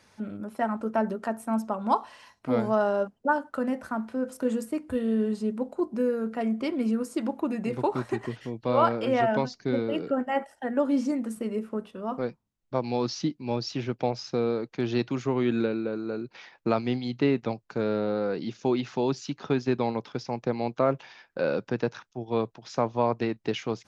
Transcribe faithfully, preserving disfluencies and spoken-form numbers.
me faire un total de quatre séances par mois pour Ouais. euh, voilà, connaître un peu, parce que je sais que j'ai beaucoup de qualités, mais j'ai aussi beaucoup de défauts, Beaucoup de défauts. tu vois, Bah, et je euh, pense j'aimerais que connaître l'origine de ces défauts, tu vois. ouais. Bah, moi aussi, moi aussi, je pense euh, que j'ai toujours eu la, la- la- la même idée. Donc, euh, il faut, il faut aussi creuser dans notre santé mentale, euh, peut-être pour, euh, pour savoir des, des choses